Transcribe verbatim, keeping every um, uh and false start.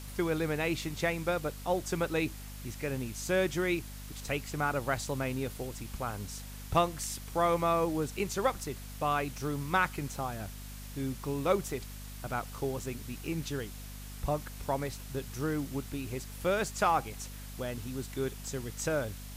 through Elimination Chamber, but ultimately he's going to need surgery, which takes him out of WrestleMania forty plans. Punk's promo was interrupted by Drew McIntyre, who gloated about causing the injury. Punk promised that Drew would be his first target when he was good to return.